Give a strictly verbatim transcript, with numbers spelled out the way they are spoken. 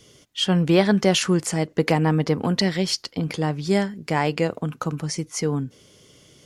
Schon während der Schulzeit begann er mit dem Unterricht in Klavier, Geige und Komposition.